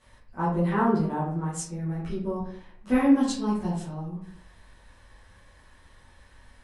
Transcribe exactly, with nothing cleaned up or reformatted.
I've been hounded out of my sphere by people very much like that fellow.